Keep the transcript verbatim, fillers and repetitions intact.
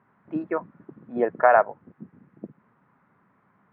Tillo y el Cárabo.